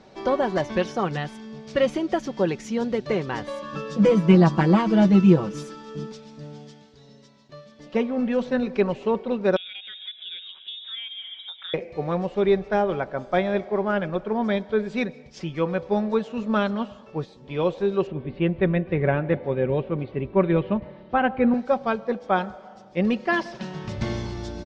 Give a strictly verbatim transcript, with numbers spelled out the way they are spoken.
Todas las personas presenta su colección de temas desde la palabra de Dios. Que hay un Dios en el que nosotros, ¿verdad? Como hemos orientado la campaña del Corbán en otro momento, es decir, si yo me pongo en sus manos, pues Dios es lo suficientemente grande, poderoso, misericordioso, para que nunca falte el pan en mi casa.